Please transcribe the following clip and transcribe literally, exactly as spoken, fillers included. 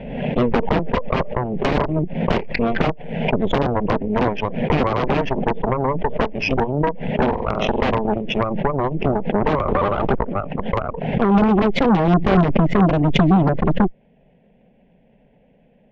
untuk interni tecnica che si sono montati in Grecia. Prima la Grecia in questo momento sta decidendo per accettare dei rifinanziamenti oppure lavorare per un'altra strada. L'immigrazione è un tema che sembra decisiva per tutti.